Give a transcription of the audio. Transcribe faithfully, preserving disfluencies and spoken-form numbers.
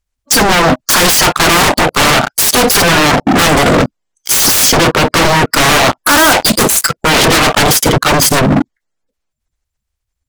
一つの会社からとか、一つの、なんだろう、仕事というか、からいくつかこう枝分かれしてる感じなの。